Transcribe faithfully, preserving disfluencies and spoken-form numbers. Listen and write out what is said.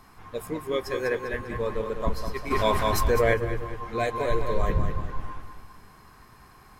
The fruit works as a repellent because of the toxicity of steroid glycoalkaloid.